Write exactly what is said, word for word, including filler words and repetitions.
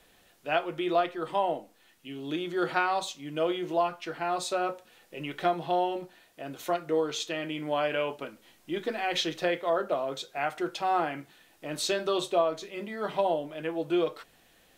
That would be like your home. You leave your house, you know you've locked your house up, and you come home and the front door is standing wide open. You can actually take our dogs after time and send those dogs into your home, and it will do a